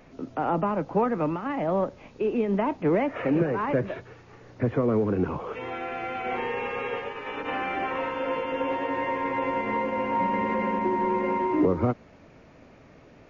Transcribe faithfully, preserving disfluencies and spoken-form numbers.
about a quarter of a mile in that direction. Thanks. I... That's, that's all I want to know. Well, huh?